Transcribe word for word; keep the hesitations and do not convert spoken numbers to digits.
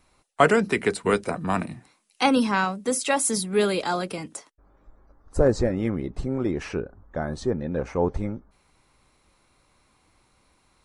I don't think it's worth that money. Anyhow, this dress is really elegant. 在线英语听力室，感谢您的收听。